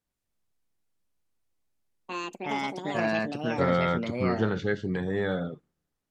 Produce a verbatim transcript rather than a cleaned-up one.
آه، تكنولوجيا أنا شايف إن هي آه، تكنولوجيا أنا شايف إن هي